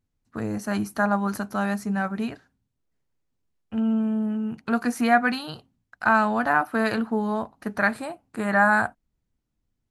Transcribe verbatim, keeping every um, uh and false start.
Pues ahí está la bolsa todavía sin abrir. Mm, lo que sí abrí ahora fue el jugo que traje, que era